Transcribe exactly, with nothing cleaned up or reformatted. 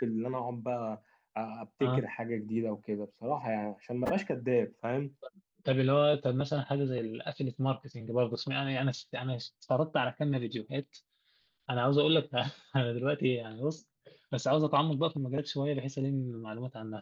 اللي انا اقعد بقى ابتكر اه. حاجه جديده وكده بصراحه، يعني عشان ما بقاش كداب، فاهم. طب اللي هو طب مثلا حاجه زي الافيليت ماركتنج برضه اسمي انا انا انا اتفرجت على كام فيديوهات. انا عاوز اقول لك انا دلوقتي يعني بص، بس عاوز اتعمق بقى في المجالات شويه بحيث الم معلومات عنها.